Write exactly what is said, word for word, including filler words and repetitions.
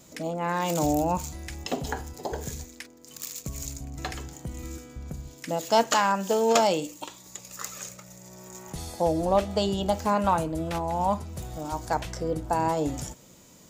ง่ายๆหนูแล้วก็ตามด้วยผงรสดีนะคะหน่อยหนึ่งเนาะเดี๋ยวเอากลับคืนไป